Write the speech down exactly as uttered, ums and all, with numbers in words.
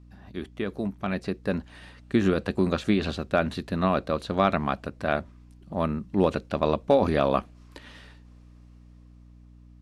yhtiökumppanit sitten kysyivät, että kuinka viisasta tämä nyt sitten on, että oletko se varma, että tämä on luotettavalla pohjalla.